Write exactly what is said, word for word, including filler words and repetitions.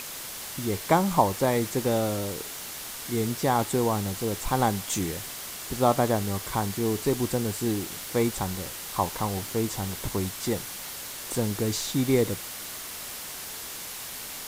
也刚好在这个连假最晚的这个贪婪诀，不知道大家有没有看？就这部真的是非常的好看，我非常的推荐整个系列的